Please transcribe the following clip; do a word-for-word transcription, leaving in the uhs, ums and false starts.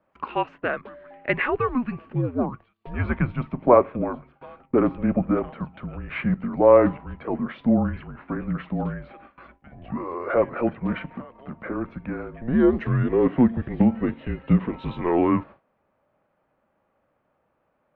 cost them, and how they're moving forward. Music is just a platform that has enabled them to, to reshape their lives, retell their stories, reframe their stories, uh, have a healthy relationship with their parents again. Me and Drew, you know, I feel like we can both make huge differences in our life.